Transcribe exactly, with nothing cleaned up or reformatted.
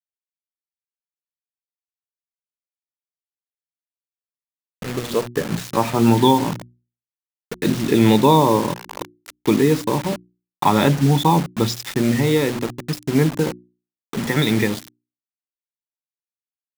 بالضبط، يعني الصراحة الموضوع ال الموضوع الكلية الصراحة على قد ما هو صعب، بس في النهاية أنت بتحس إن أنت بتعمل إنجاز.